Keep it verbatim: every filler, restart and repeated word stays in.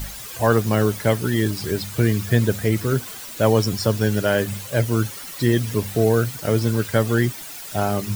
part of my recovery is, is putting pen to paper. That wasn't something that I ever did before I was in recovery. Um,